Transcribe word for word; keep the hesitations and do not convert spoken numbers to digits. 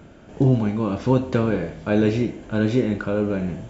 oh my god I forgot to tell eh I legit I legit am colour blind eh